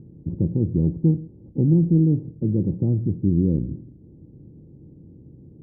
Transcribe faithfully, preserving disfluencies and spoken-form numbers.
οκτακόσια οκτώ ο Μόσελες εγκαταστάθηκε στη Βιέννη.